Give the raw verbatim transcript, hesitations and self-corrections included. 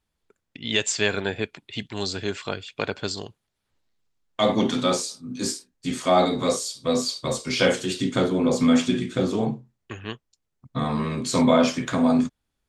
Jetzt wäre eine Hyp Hypnose hilfreich bei der Person. Ah, gut, das ist die Frage, was, was, was beschäftigt die Person, was möchte die Person? Mhm. Ähm, zum Beispiel kann man